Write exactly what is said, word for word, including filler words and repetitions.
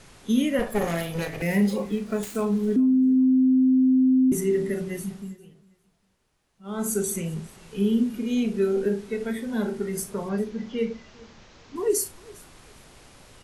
ir até lá em Ilha Grande e passar o número eu quero ver essa inteirinha. Nossa, assim, incrível. Eu fiquei apaixonada pela história, porque não